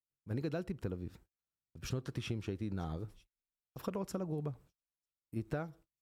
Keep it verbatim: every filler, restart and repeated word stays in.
ואני גדלתי בתל אביב. בשנות ה-תשעים שהייתי נער, אף אחד לא רצה לגור בה. היא הייתה